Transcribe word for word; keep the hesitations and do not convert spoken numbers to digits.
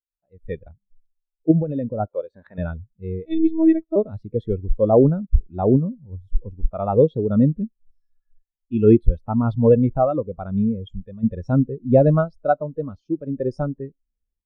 etcétera. Un buen elenco de actores en general. Eh, el mismo director, así que si os gustó la una, la uno, os, os gustará la dos seguramente. Y lo dicho, está más modernizada, lo que para mí es un tema interesante. Y además trata un tema súper interesante